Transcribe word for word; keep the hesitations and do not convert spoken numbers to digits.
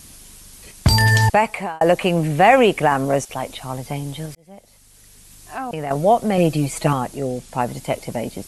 Becca looking very glamorous, like Charlie's Angels, is it? Oh. There. What made you start your private detective agency?